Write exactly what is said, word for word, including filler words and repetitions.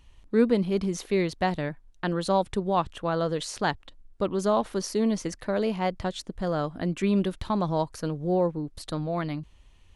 Reuben hid his fears better, and resolved to watch while others slept, but was off as soon as his curly head touched the pillow, and dreamed of tomahawks and war whoops till morning.